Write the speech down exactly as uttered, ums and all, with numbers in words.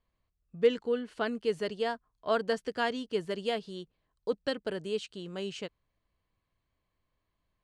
بالکل فن کے ذریعہ اور دستکاری کے ذریعہ ہی اتر پردیش کی معیشت